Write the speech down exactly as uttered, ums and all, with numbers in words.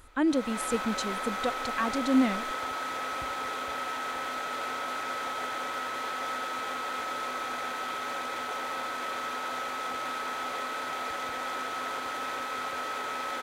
Under these signatures, the doctor added a note.